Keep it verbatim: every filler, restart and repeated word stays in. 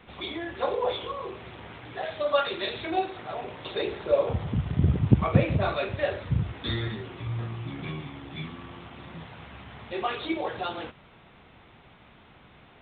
Weird noise. Is that somebody's instrument? I don't think so. My bass sounds like this. And my keyboard sounds like